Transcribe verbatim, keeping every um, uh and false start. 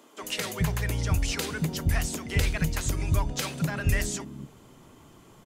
또 키워 왜곡된 이정표를 비춰 뱃속에 가득 차 숨은 걱정도 다른 내 속